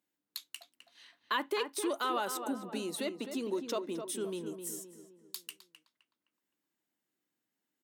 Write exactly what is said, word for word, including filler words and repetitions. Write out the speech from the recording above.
I take two hours cook beans wey pikin go chop in two minutes.